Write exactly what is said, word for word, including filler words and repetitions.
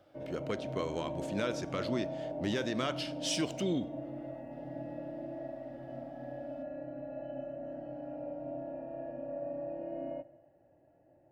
Puis après, tu peux avoir un beau final, c'est pas joué. Mais il y a des matchs, surtout...